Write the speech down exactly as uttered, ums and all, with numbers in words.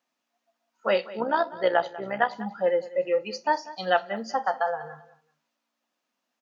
Fue una de las primeras mujeres periodistas en la prensa catalana.